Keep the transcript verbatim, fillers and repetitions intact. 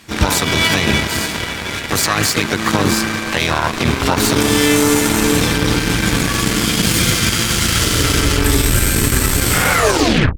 possible things, precisely because they are impossible.